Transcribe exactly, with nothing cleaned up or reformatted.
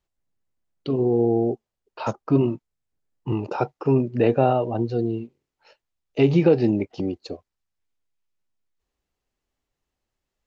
또 가끔, 음, 가끔 내가 완전히 애기가 된 느낌이 있죠.